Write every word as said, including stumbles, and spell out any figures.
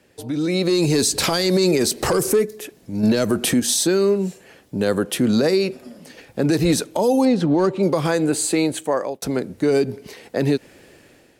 Believing His timing is perfect, never too soon, never too late, and that He's always working behind the scenes for our ultimate good. And His